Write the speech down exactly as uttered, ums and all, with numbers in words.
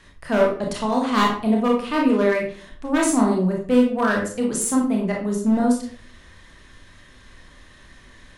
coat, a tall hat, and a vocabulary bristling with big words. It was something that was most